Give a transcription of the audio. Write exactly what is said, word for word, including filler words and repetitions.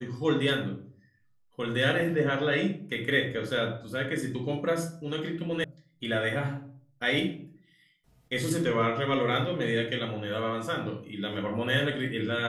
Estoy holdeando. Holdear es dejarla ahí, que crezca. O sea, tú sabes que si tú compras una criptomoneda y la dejas ahí, eso se te va revalorando a medida que la moneda va avanzando. Y la mejor moneda es la, cri- es la